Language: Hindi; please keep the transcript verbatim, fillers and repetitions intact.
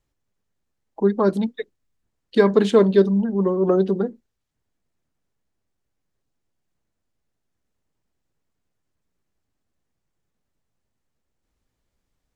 कोई बात नहीं। क्या परेशान किया तुमने, उन्होंने उन्होंने तुम्हें?